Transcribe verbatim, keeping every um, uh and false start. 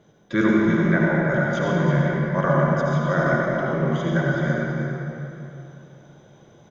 Tüdruk pidi minema operatsioonile ning paranemiseks vajalikud toimus hiljem.